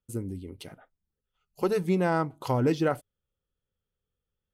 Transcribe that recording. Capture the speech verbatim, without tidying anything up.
زندگی میکردن. خود وینم کالج رفت